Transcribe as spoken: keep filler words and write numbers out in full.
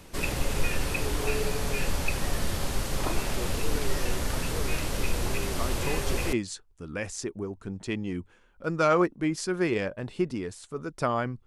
Torture is, the less it will continue, and though it be severe and hideous for the time,